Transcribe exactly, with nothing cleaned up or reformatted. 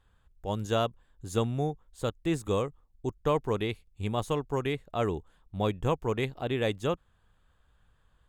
পঞ্জাৱ, জম্মু, ছত্তীশগড়, উত্তৰ প্ৰদেশ, হিমাচল প্ৰদেশ আৰু মধ্য প্ৰদেশ আদি ৰাজ্যত